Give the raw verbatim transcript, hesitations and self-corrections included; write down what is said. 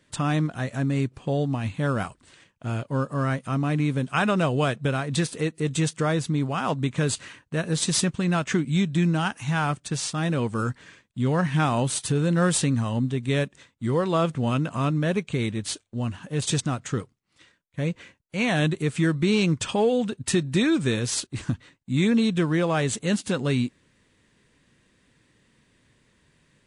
time I, I may pull my hair out. Uh, or, or I, I might even, I don't know what, but I just, it, it just drives me wild because that is just simply not true. You do not have to sign over your house to the nursing home to get your loved one on Medicaid. It's one, it's just not true. Okay. And if you're being told to do this, you need to realize instantly